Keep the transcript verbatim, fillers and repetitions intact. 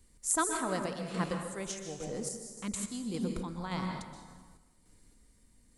Some, however, inhabit fresh waters, and few live upon land.